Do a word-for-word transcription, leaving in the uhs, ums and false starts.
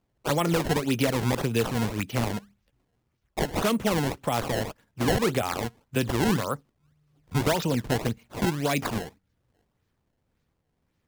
I want to make sure that we get as much of this in as we can. At some point in this process, the other guy, the dreamer, who's also in prison, he writes me.